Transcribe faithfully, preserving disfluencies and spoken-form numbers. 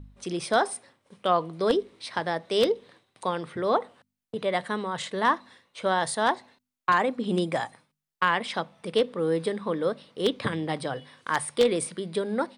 Chilli sauce, টক দই, সাদা তেল, কর্নফ্লোর, কেটে রাখা মশলা, সয়া সস আর ভিনিগার। আর সব থেকে প্রয়োজন হলো এই ঠান্ডা জল। আজকের রেসিপির জন্য